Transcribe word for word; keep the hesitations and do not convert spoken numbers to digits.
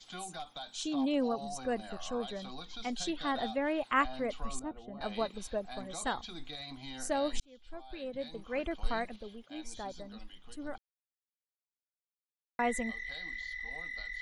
She knew what was good for children, and she had a very accurate perception of what was good for herself. So she appropriated the greater part of the weekly stipend to her rising